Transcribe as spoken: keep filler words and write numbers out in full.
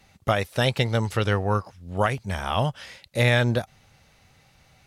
by thanking them for their work right now. And